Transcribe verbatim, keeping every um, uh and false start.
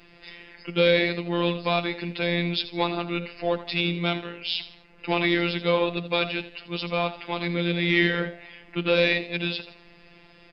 Today, the world body contains one hundred fourteen members. twenty years ago, the budget was about twenty million a year. Today, it is